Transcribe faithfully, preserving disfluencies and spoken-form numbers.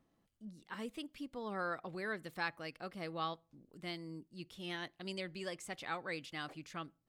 I think people are aware of the fact like, okay, well, then you can't, I mean, there'd be like such outrage now if you Trump